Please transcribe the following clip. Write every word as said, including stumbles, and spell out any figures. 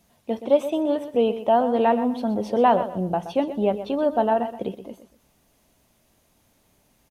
Los tres singles proyectados del álbum son Desolado, Invasión y Archivo de Palabras Tristes.